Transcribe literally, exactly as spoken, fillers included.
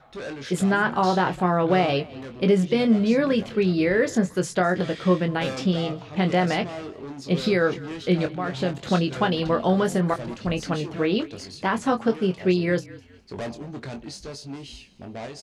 is not all that far away. It has been nearly three years since the start of the COVID nineteen pandemic. And here in March of twenty twenty, we're almost in March of twenty twenty-three. That's how quickly three years.